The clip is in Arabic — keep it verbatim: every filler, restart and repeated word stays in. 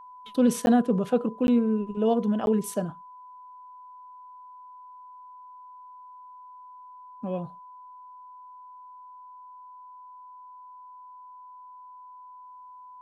طول السنة تبقى فاكر كل اللي واخده من أول السنة. اه.